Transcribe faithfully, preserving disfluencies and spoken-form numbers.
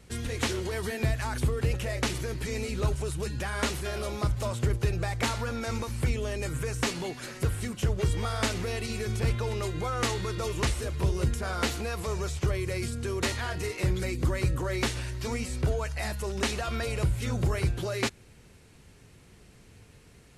Picture wearing that Oxford and khakis, them penny loafers with dimes in them. My thoughts drifting back, I remember feeling invincible. The future was mine, ready to take on the world, but those were simpler times. Never a straight A student, I didn't make great grades. Three sport athlete, I made a few great plays.